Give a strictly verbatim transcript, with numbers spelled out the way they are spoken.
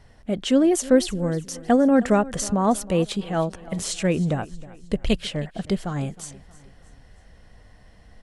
At Julia's first words, Eleanor dropped the small spade she held and straightened up, the picture of defiance.